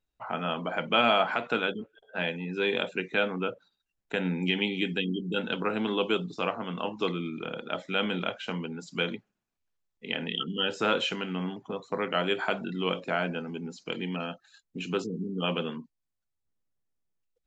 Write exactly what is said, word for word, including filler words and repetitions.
انا بحبها حتى القديم منها، يعني زي افريكانو ده كان جميل جدا جدا. ابراهيم الابيض بصراحه من افضل ال- الافلام الاكشن بالنسبه لي، يعني ما يزهقش منه، انا ممكن اتفرج عليه لحد دلوقتي عادي، انا بالنسبه لي ما مش بزهق منه ابدا.